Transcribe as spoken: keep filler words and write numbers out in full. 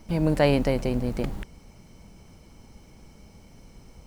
เฮ้ยมึงใจเย็นใจเย็นใจเย็น